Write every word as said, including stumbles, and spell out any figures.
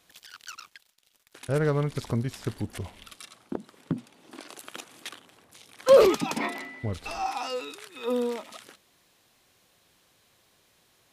Verga, ¿dónde te escondiste, puto? Muerto.